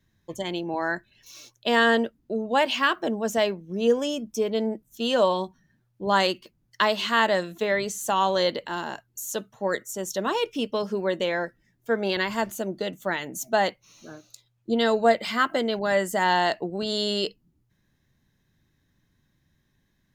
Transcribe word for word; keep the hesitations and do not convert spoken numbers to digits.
anymore. And what happened was I really didn't feel like I had a very solid uh, support system. I had people who were there for me, and I had some good friends. But, right. you know, what happened was uh, we